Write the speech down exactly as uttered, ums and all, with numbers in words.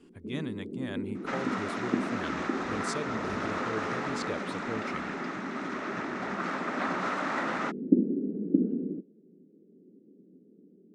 Again and again he called to his little friend, when suddenly he heard heavy steps approaching.